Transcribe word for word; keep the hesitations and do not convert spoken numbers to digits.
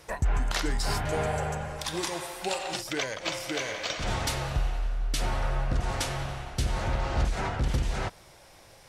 They small. Where the fuck is that? Is that?